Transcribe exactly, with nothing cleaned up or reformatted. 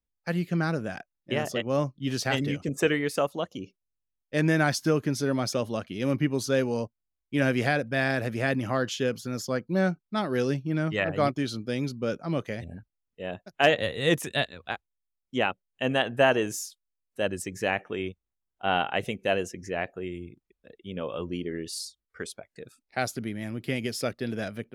how do you come out of that? And yeah, it's like, and, well, you just have and to. And you consider yourself lucky. And then I still consider myself lucky. And when people say, well, you know, have you had it bad? Have you had any hardships? And it's like, nah, not really. You know, yeah, I've gone you, through some things, but I'm okay. Yeah. yeah. I, it's, uh, uh, yeah. And that, that is, that is exactly, uh, I think that is exactly, you know, a leader's perspective. Has to be, man. We can't get sucked into that victim